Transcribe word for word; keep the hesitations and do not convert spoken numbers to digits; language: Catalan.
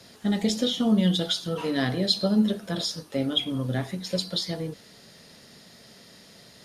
En aquestes reunions extraordinàries poden tractar-se temes monogràfics d'especial interès.